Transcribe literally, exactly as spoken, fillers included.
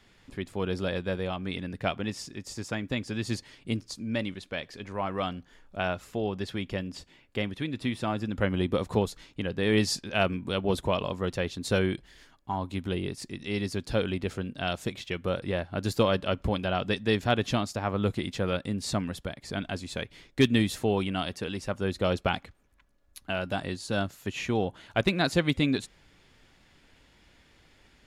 Three to four days later, there they are meeting in the Cup, and it's it's the same thing. So this is, in many respects, a dry run uh, for this weekend's game between the two sides in the Premier League. But of course, you know there is um, there was quite a lot of rotation, so arguably it's it, it is a totally different uh, fixture. But yeah, I just thought I'd, I'd point that out. They, they've had a chance to have a look at each other in some respects, and as you say, good news for United to at least have those guys back. Uh, that is uh, for sure. I think that's everything that's